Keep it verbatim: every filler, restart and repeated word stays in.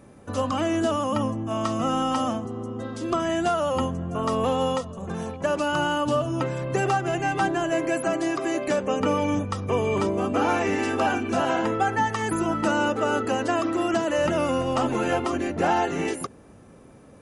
My love, my love, daba wo, daba bene manalenge sanifike pano, oh, mama ibanga, manani suka baka na kula lelo, amuye muni dali.